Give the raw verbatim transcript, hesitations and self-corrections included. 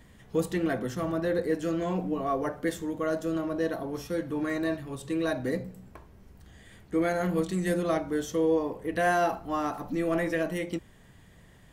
Hosting লাগবে। So আমাদের এর জন্য ওয়ার্ডপ্রেস শুরু করার জন্য আমাদের অবশ্যই ডোমেইন অ্যান্ড হোস্টিং লাগবে। ডোমেইন অ্যান্ড হোস্টিং যেহেতু লাগবে, সো এটা আপনি অনেক জায়গা থেকে